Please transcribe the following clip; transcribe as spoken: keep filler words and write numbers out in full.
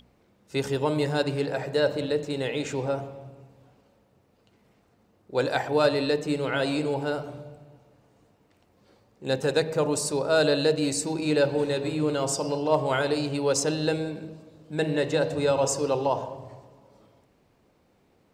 في خضم هذه الأحداث التي نعيشها والأحوال التي نعاينها نتذكر السؤال الذي سئله نبينا صلى الله عليه وسلم: ما النجاة يا رسول الله؟